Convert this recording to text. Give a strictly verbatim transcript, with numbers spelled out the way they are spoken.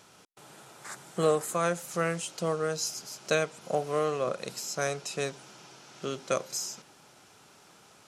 The five French tourists step over the excited bulldogs.